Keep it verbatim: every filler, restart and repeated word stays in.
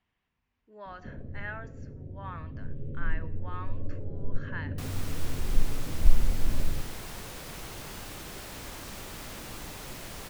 What else would I want to have?